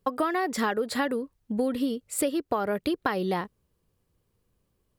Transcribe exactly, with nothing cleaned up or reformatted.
ଅଗଣା ଝାଡ଼ୁ ଝାଡ଼ୁ ବୁଢ଼ୀ ସେହି ପରଟି ପାଇଲା ।